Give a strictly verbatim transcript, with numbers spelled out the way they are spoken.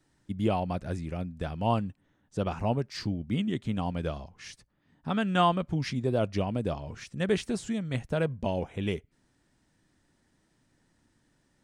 بیامد از ایران دمان، ز بهرام چوبین یکی نامه داشت. همه نامه پوشیده در جامه داشت، نبشته سوی مهتر باهله.